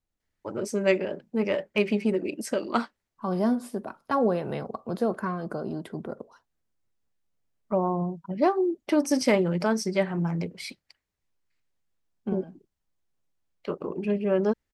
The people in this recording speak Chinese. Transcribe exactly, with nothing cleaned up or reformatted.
或者是那个那个 A P P 的名称吗？好像是吧，但我也没有玩，我只有看到一个 YouTuber 玩。哦，好像就之前有一段时间还蛮流行的。嗯，嗯，就我就觉得那